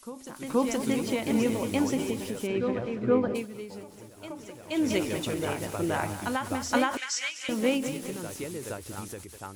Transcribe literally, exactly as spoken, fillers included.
Ik hoop dat, ik hoop dat dit je in ieder geval inzicht heeft gegeven. Ik wilde even deze inzicht met je delen vandaag. En laat me zeker weten.